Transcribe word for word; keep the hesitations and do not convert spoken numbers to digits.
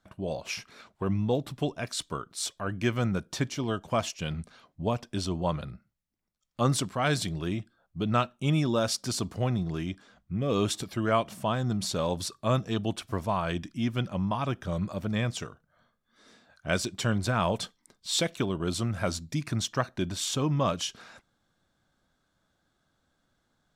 Walsh, where multiple experts are given the titular question, "What is a woman?" Unsurprisingly, but not any less disappointingly, most throughout find themselves unable to provide even a modicum of an answer. As it turns out, secularism has deconstructed so much